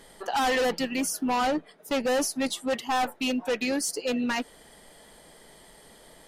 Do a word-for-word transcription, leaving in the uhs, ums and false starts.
are relatively small figures which would have been produced in micrometers.